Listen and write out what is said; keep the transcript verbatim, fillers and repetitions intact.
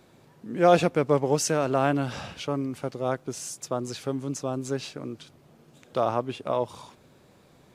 Ja, ich habe ja bei Borussia alleine schon einen Vertrag bis zwanzig fünfundzwanzig und da habe ich auch